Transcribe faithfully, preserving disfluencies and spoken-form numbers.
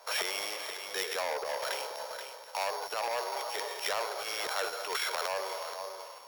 خیل به یاد آورید آن زمان که جمعی از دشمنان